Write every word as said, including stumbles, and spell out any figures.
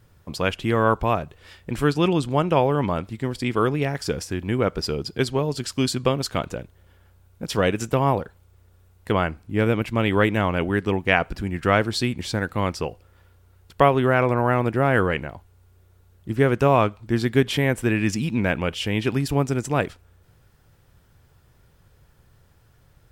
slash T R R pod. And for as little as one dollar a month, you can receive early access to new episodes, as well as exclusive bonus content. That's right, it's a dollar. Come on, you have that much money right now in that weird little gap between your driver's seat and your center console. It's probably rattling around in the dryer right now. If you have a dog, there's a good chance that it has eaten that much change at least once in its life.